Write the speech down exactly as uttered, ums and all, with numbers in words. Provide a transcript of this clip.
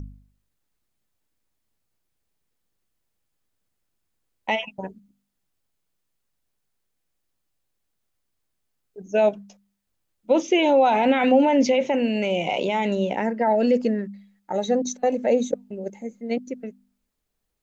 ايوه بالظبط. بصي، هو انا عموما شايفه ان، يعني هرجع اقول لك ان علشان تشتغلي في اي شغل وتحسي ان انت